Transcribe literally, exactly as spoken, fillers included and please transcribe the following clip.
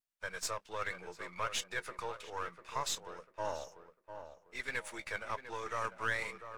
then its uploading will be much difficult or impossible at all. Even if we can upload our brain,